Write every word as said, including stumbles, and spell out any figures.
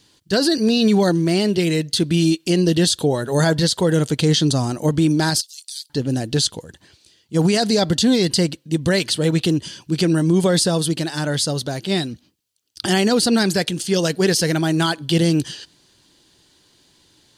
doesn't mean you are mandated to be in the Discord or have Discord notifications on or be massively active in that Discord. You know, we have the opportunity to take the breaks, right? We can, we can remove ourselves. We can add ourselves back in. And I know sometimes that can feel like, wait a second, am I not getting